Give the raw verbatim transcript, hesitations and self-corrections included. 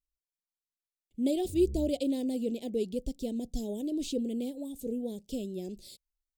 Nairobi ta ũrĩa ĩnanagio nĩ andũ aingĩ ta kĩamatawa nĩ mũciĩ mũnene wa bũrũri wa Kenya.